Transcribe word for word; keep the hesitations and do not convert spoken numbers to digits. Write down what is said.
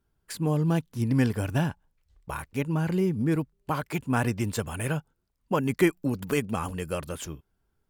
मलमा किनमेल गर्दा पाकेटमारले मेरो पाकेट मारिदिन्छ भनेर म निकै उद्वेगमा आउने गर्दछु।